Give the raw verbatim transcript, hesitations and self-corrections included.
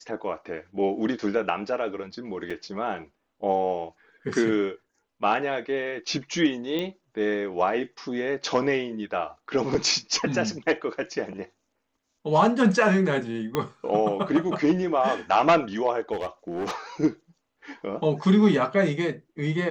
비슷할 것 같아. 뭐 우리 둘 다 남자라 그런지는 모르겠지만 어, 그치. 그 만약에 집주인이 내 와이프의 전애인이다. 그러면 진짜 음. 짜증날 것 같지 않냐? 완전 짜증나지, 이거. 어, 그리고 괜히 막 나만 미워할 것 같고. 어? 어, 그리고 약간 이게, 이게